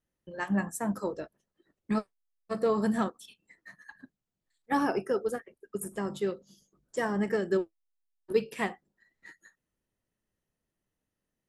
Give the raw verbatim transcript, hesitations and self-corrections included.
朗朗上口的，然后都很好听。然后还有一个不知道你知不知道，就叫那个 The Weeknd。